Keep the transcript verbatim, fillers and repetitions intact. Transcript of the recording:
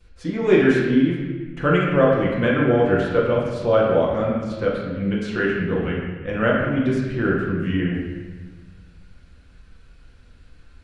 See you later, Steve. Turning abruptly, Commander Walters stepped off the slidewalk onto the steps of the administration building and rapidly disappeared from view.